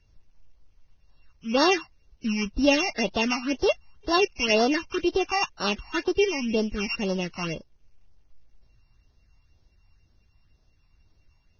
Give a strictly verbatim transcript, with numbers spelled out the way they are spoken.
মই U P আই এটা মাহতে প্ৰায় তেৰ লাখ কোটি টকা আঠশ কোটি লেনদেন পৰিচালনা কৰে।